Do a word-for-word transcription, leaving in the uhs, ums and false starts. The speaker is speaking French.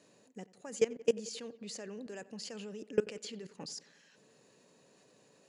la troisième édition du Salon de la conciergerie locative de France.